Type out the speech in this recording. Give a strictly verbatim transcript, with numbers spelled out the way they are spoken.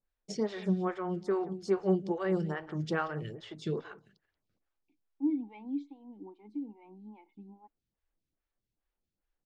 现实生活中就几乎不会有男主这样的人去救他们。那原因是因为，我觉得这个原因也是因为